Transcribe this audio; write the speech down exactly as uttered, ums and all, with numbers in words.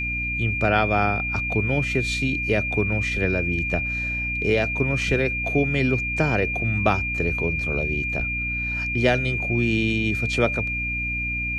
imparava a conoscersi e a conoscere la vita e a conoscere come lottare, combattere contro la vita. Gli anni in cui faceva cap-